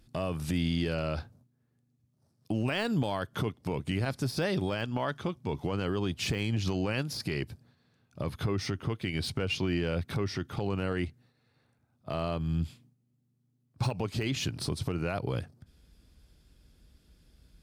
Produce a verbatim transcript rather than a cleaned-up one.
of the uh, landmark cookbook. You have to say landmark cookbook, one that really changed the landscape of kosher cooking, especially uh, kosher culinary um, publications. Let's put it that way.